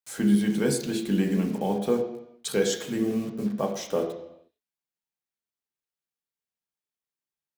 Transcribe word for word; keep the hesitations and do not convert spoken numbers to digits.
für die südwestlich gelegenen Orte Treschklingen und Babstadt.